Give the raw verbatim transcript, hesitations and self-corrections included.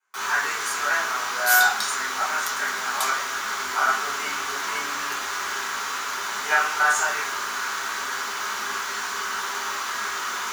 ada istilah yang agak sering banget diterima oleh para putih-putih yang merasa